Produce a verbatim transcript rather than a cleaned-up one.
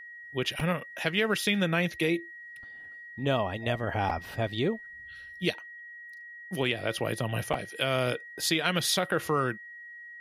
which I don't, have you ever seen The Ninth Gate? No, I never have. Have you? Yeah. Well, yeah, that's why it's on my five. Uh, see, I'm a sucker for